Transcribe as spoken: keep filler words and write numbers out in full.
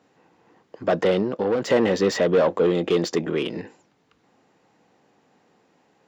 But then, Ovaltine has this habit of going against the grain.